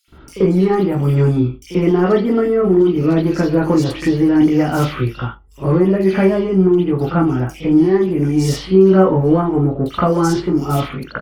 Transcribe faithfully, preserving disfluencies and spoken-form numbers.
ennyanja Bunyonyi eno abagimanyi obulungi baagikazaako Swaziland ya Africa olw'endabika yayo ennungi okukamala. Ennyanja eno yesinga obuwanvu mu kukka wansi mu Africa.